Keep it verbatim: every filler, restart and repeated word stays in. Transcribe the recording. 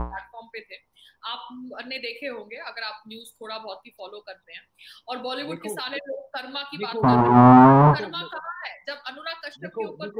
Platform पे थे, आपने देखे होंगे अगर आप न्यूज थोड़ा बहुत ही फॉलो करते हैं। और बॉलीवुड के सारे लोग कर्मा की बात कर रहे हैं, कर्मा कहाँ है? जब अनुराग कश्यप के ऊपर